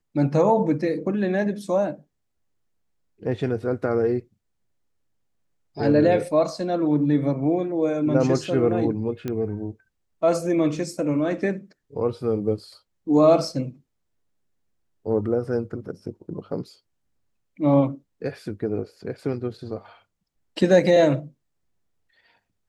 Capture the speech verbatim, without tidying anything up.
ما انت هو بت... كل نادي بسؤال. ماشي، انا سألت على ايه؟ على لعب آه... في ارسنال وليفربول لا، ماتش ومانشستر ليفربول، يونايتد. ماتش ليفربول قصدي مانشستر يونايتد وارسنال بس. وارسنال. هو لا، انت متأسف يبقى خمسة. اه. احسب كده بس، احسب انت بس صح. كده كام؟